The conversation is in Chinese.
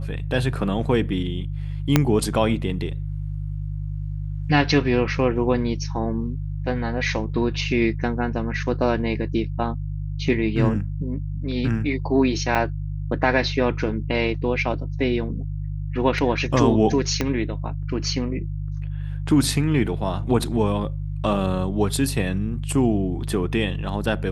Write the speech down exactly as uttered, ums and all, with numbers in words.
费，但是可能会比英国只高一点点。那就比如说，如果你从芬兰的首都去刚刚咱们说到的那个地方去旅游，嗯你你嗯预估一下，我大概需要准备多少的费用呢？如果说我是呃，住住我青旅的话，住青旅，住青旅的话，我我呃，我之前住酒店，然后在北